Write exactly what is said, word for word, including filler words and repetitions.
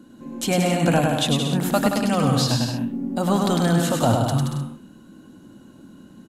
Tiene in braccio un faghettino rosa, avvolto nel fagotto.